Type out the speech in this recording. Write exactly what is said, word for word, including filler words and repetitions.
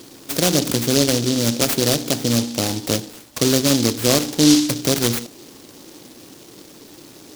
La strada procedeva in linea quasi retta fino al ponte, collegando Zorqun e Torre Oscura.